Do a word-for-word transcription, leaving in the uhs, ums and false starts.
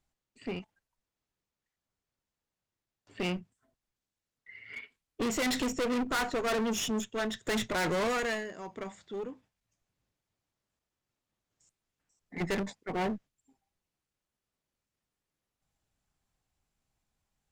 Sim, sim. E sentes que isso teve impacto agora nos, nos planos que tens para agora ou para o futuro, em termos de trabalho?